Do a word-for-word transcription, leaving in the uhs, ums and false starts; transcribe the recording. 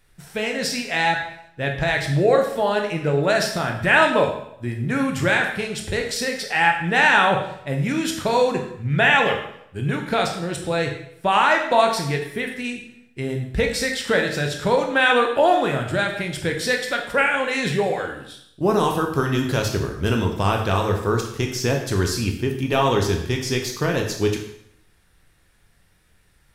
fantasy app that packs more fun into less time. Download the new DraftKings Pick Six app now and use code Maller. The new customers play five bucks and get fifty in Pick Six credits. That's code Maller only on DraftKings Pick Six. The crown is yours. One offer per new customer. Minimum five dollars first pick set to receive fifty dollars in Pick Six credits, which